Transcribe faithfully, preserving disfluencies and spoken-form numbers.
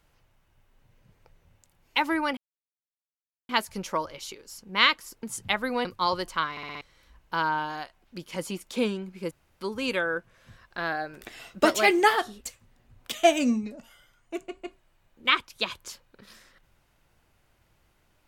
everyone has control issues. Max, everyone all the time, uh, because he's king, because he's the leader. Um, but, but you're like, not he... king. Not yet.